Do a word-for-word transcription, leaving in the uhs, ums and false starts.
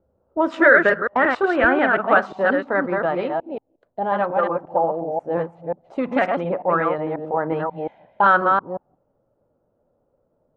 Well, sure, but actually I have a question for everybody, and I don't go with polls. They're too technique-oriented for me. Um,